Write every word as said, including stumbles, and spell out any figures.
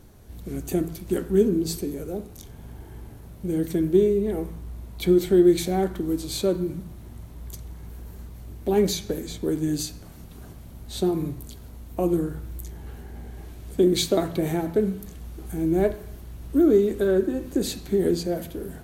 and attempt to get rhythms together, there can be, you know, two or three weeks afterwards, a sudden blank space where there's some other things start to happen, and that really uh, it disappears after